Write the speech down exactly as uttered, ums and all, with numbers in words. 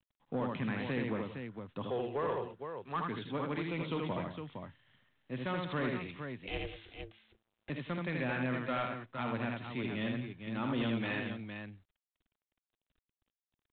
Or can I say what the whole world? Marcus, what, what do you think so far? So far, it sounds crazy. It's, it's, it's something that I never thought I would have to see again. You know, I'm a young man.